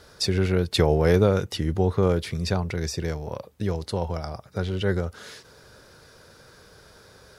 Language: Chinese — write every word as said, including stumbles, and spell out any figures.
其实是久违的体育播客群像这个系列我又做回来了，但是这个